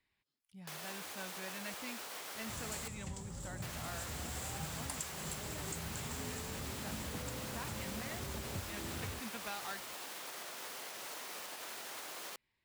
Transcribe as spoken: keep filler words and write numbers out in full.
Yeah, that is so good. And I think, and so I did, you know, when we started our, back in there, you know, just thinking about our